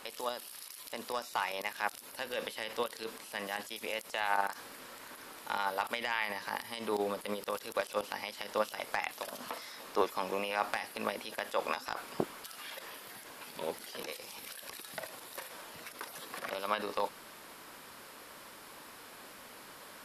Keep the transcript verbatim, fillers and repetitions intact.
ไอตัวเป็นตัวใสนะครับถ้าเกิดไปใช้ตัวทึบสัญญาณ จี พี เอส จะรับไม่ได้นะคะให้ดูมันจะมีตัวทึบกับตัวใสให้ใช้ตัวใสแปะตรงตูดของตรงนี้ครับแปะขึ้นไว้ที่กระจกนะครับโอเคเดี๋ยวเรามาดูตัว